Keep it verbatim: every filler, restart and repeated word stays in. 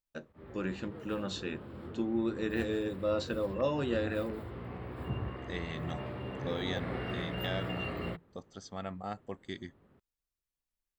Por ejemplo, no sé, tú eres, vas a ser abogado, ya eres abogado. Eh, no, todavía no. Eh, ya como en dos, tres semanas más porque